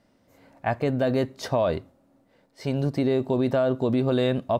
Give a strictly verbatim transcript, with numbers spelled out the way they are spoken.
একের দাগের ছয়। সিন্ধু তীরে কবিতার কবি হলেন